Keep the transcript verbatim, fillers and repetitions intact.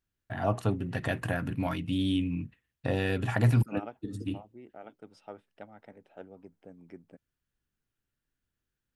يعني علاقتك بالدكاترة بالمعيدين، آه، بالحاجات بص، انا علاقتي المهمة دي. باصحابي علاقتي باصحابي في الجامعه كانت حلوه جدا جدا.